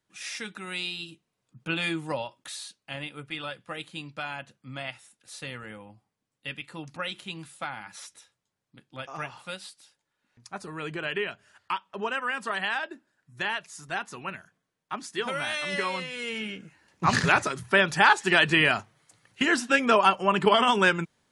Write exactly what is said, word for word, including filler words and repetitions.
sugary blue rocks, and it would be like Breaking Bad meth cereal. It'd be called Breaking Fast, like oh, breakfast. That's a really good idea. I, whatever answer I had, that's that's a winner. I'm stealing Hooray! that. I'm going. I'm, that's a fantastic idea. Here's the thing, though. I want to go out on a limb and